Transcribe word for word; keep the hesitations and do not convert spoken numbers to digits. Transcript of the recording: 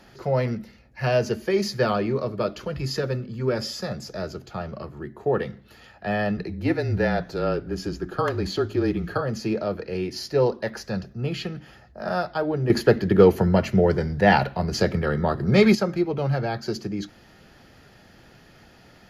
Coin has a face value of about twenty-seven U S cents as of time of recording. And given that uh, this is the currently circulating currency of a still extant nation, uh, I wouldn't expect it to go for much more than that on the secondary market. Maybe some people don't have access to these